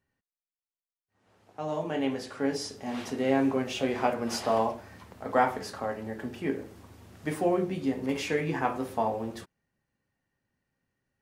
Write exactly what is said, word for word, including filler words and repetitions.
Hello, my name is Chris, and today I'm going to show you how to install a graphics card in your computer. Before we begin, make sure you have the following tools.